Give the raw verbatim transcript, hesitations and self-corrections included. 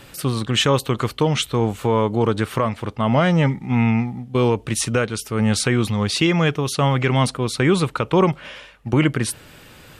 заключалась только в том, что в городе Франкфурт на Майне было председательствование союзного сейма этого самого Германского союза, в котором были представлены